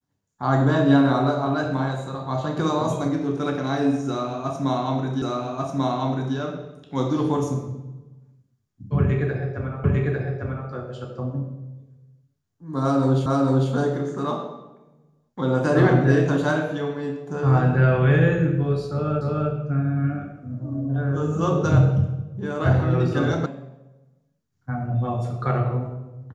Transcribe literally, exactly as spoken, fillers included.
عجباني يعني، علق- علقت معايا الصراحه، وعشان كده انا اصلا جيت قلت لك انا عايز آه، اسمع عمرو دياب، اسمع عمرو دياب واديله فرصه. قول لي كده حته منها، قول لي كده حته منها طيب عشان اطمن. ما انا مش انا مش فاكر الصراحه، ولا تقريبا لقيتها مش عارف يوم ايه تاني. على والبساط. بالظبط، انا هي رايحه مني الكلمات. انا بفكرك اهو.